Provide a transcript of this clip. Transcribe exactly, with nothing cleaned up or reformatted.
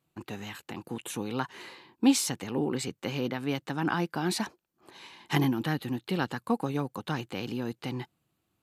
Töverten kutsuilla. Missä te luulisitte heidän viettävän aikaansa? Hänen on täytynyt tilata koko joukko taiteilijoiden